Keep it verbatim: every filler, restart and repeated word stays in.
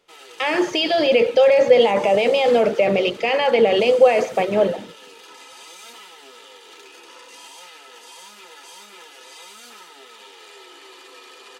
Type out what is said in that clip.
Han sido directores de la Academia Norteamericana de la Lengua Española.